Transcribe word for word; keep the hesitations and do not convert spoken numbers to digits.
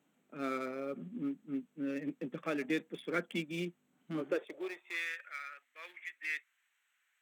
انتقال ډېر په سرعت کېږي او تاسې ګورئ چې باوجود